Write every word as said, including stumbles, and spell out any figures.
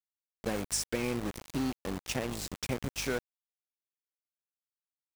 They expand with heat and changes in temperature.